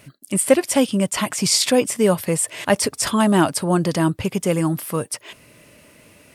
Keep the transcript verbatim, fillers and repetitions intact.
Instead of taking a taxi straight to the office, I took time out to wander down Piccadilly on foot.